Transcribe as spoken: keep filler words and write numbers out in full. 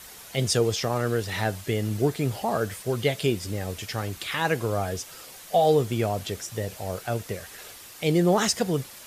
And so astronomers have been working hard for decades now to try and categorize all of the objects that are out there. And in the last couple of